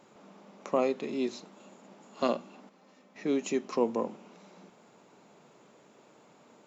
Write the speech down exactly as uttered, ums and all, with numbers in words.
Pride is a huge problem.